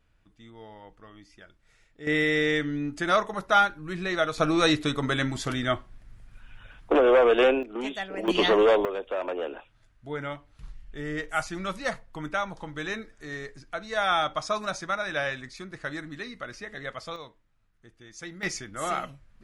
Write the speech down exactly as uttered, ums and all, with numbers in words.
Provincial. Eh, senador, ¿cómo está? Luis Leiva lo saluda y estoy con Belén Musolino. ¿Cómo le va, Belén? Luis, un gusto saludarlo en esta mañana. Bueno, eh, hace unos días comentábamos con Belén, eh, había pasado una semana de la elección de Javier Milei y parecía que había pasado este, seis meses, ¿no? Sí.